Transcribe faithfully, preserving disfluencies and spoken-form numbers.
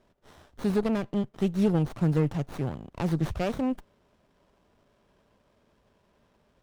zu sogenannten Regierungskonsultationen, also Gesprächen